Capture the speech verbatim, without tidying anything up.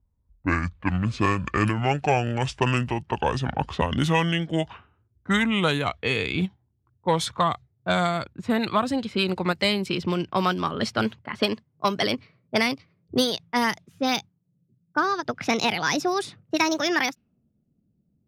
peittämiseen enemmän kangasta, niin totta kai se maksaa. Niin se on niinku kyllä ja ei, koska öö, sen varsinkin siinä, kun mä tein siis mun oman malliston käsin ompelin ja näin, niin öö, se kaavoituksen erilaisuus, sitä ei niinku ymmärrä, jos